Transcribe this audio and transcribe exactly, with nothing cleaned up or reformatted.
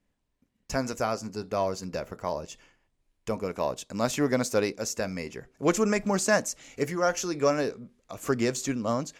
tens of thousands of dollars in debt for college. Don't go to college unless you were going to study a STEM major, which would make more sense. If you were actually going to forgive student loans,